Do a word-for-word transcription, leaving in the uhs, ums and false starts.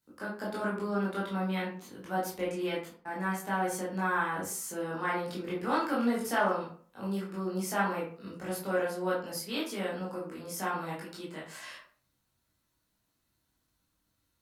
ко которой было на тот момент двадцать пять лет. Она осталась одна с маленьким ребенком. Ну и в целом у них был не самый м, простой развод на свете, ну как бы не самые какие-то